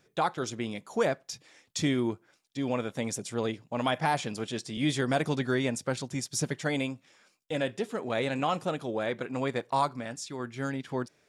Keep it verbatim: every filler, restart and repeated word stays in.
doctors are being equipped to do one of the things that's really one of my passions, which is to use your medical degree and specialty specific training in a different way, in a non-clinical way, but in a way that augments your journey towards